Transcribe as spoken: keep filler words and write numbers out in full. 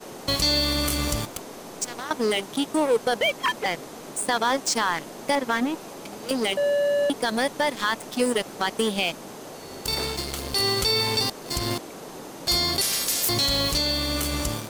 जवाब लड़की को ऊपर। सवाल चार, करवाने से लड़की कमर पर हाथ क्यों रखवाती है?